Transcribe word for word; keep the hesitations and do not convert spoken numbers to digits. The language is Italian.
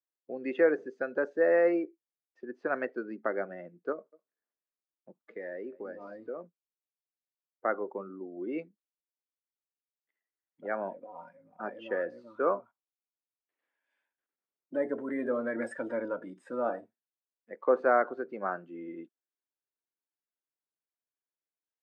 undici euro e sessantasei, seleziona metodo di pagamento, ok, questo, vai. Pago con lui, andiamo vai, vai, accesso, vai, vai. Dai che pure io devo andarmi a scaldare la pizza, dai. E cosa, cosa ti mangi?